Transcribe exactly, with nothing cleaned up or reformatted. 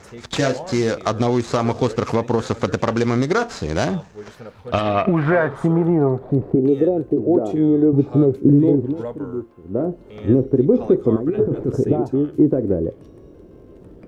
части одного из самых острых вопросов — это проблема миграции, да? А, уже ассимилированные иммигранты очень не любят вновь прибывших, да? Вновь прибывших, понаехавших и, и так далее.